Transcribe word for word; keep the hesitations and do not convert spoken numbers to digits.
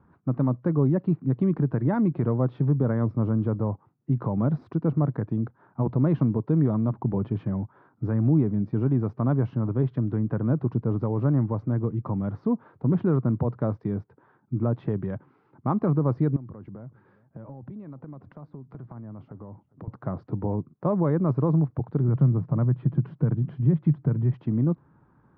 na temat tego, jakich, jakimi kryteriami kierować się, wybierając narzędzia do e-commerce, czy też marketing automation, bo tym Joanna w Kubocie się zajmuje, więc jeżeli zastanawiasz się nad wejściem do internetu, czy też założeniem własnego e-commerce'u, to myślę, że ten podcast jest dla Ciebie. Mam też do Was jedną prośbę o opinię na temat czasu trwania naszego podcastu, bo to była jedna z rozmów, po których zacząłem zastanawiać się, czy trzydzieści czterdzieści minut